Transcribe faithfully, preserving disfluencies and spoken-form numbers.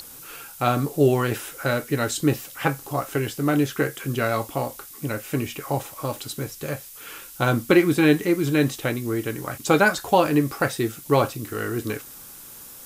um, or if uh, you know, Smith hadn't quite finished the manuscript and J R Park, you know, finished it off after Smith's death. Um, but it was an it was an entertaining read anyway. So that's quite an impressive writing career, isn't it?